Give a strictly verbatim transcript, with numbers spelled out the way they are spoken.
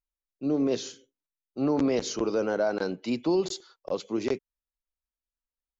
Només només s'ordenaran en títols els projectes